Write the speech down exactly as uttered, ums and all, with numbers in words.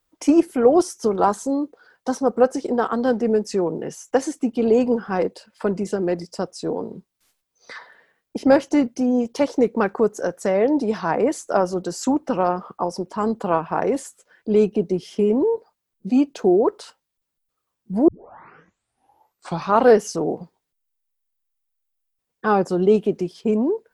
tief loszulassen, dass man plötzlich in einer anderen Dimension ist. Das ist die Gelegenheit von dieser Meditation. Ich möchte die Technik mal kurz erzählen, die heißt, also das Sutra aus dem Tantra heißt, lege dich hin wie tot, verharre so. Also lege dich hin